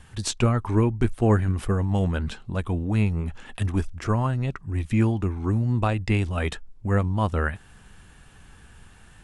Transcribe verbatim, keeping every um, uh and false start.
its dark robe before him for a moment like a wing, and withdrawing it revealed a room by daylight where a mother